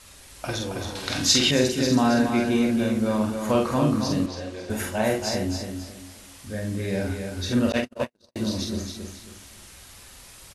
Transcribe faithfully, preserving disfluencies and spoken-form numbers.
Also ganz sicher ist es mal gegeben, wenn wir vollkommen sind, befreit sind, wenn wir das Himmelreich